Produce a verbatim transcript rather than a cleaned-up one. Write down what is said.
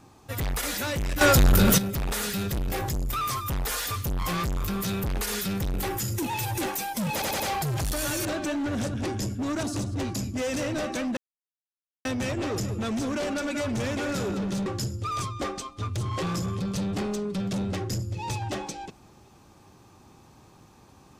ನಮ್ಮೂರೇ ನಮಗೆ ಮೇಲು.